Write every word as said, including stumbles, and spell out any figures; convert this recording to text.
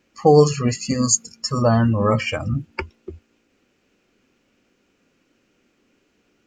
Poles refused to learn Russian.